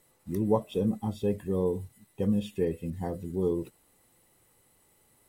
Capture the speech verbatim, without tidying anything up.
You'll watch them as they grow, demonstrating how the world